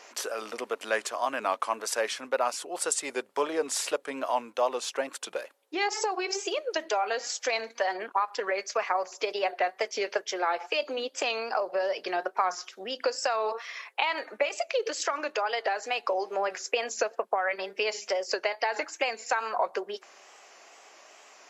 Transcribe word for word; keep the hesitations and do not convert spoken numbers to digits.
a little bit later on in our conversation, but I also see that bullion slipping on dollar strength today. Yeah, so we've seen the dollar strengthen after rates were held steady at that thirtieth of July Fed meeting over, you know, the past week or so. And basically the stronger dollar does make gold more expensive for foreign investors. So that does explain some of the weak